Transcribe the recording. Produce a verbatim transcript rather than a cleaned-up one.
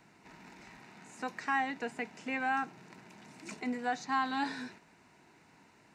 so kalt, dass der Kleber in dieser Schale